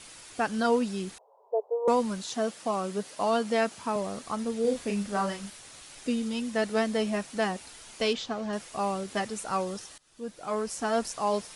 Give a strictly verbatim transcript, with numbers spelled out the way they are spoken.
But know ye that the Romans shall fall with all their power on the wolfing dwelling, deeming that when they have that, they shall have all that is ours, with ourselves also.